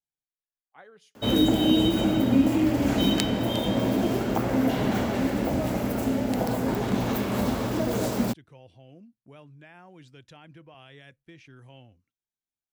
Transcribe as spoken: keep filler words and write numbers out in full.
Irish. To call home? Well, now is the time to buy at Fisher Homes.